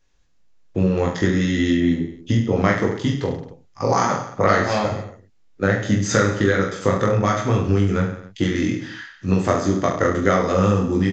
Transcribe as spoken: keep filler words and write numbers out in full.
com aquele Keaton, Michael Keaton, lá atrás, cara, Ah, né? Que disseram que ele era, foi até um Batman ruim, né? Que ele não fazia o papel de galã, bonito.